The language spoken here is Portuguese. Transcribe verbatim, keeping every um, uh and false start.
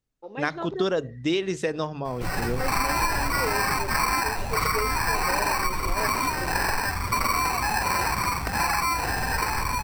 Mas na cultura pra... deles é normal, entendeu? Mas não